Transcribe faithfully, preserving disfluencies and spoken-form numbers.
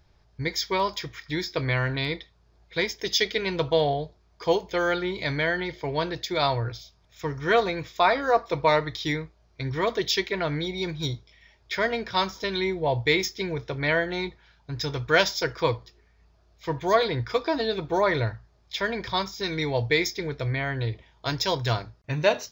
Mix well to produce the marinade. Place the chicken in the bowl, coat thoroughly, and marinate for one to two hours. For grilling, fire up the barbecue and grill the chicken on medium heat, turning constantly while basting with the marinade until the breasts are cooked. For broiling, cook under the broiler, turning constantly while basting with the marinade until done. And that's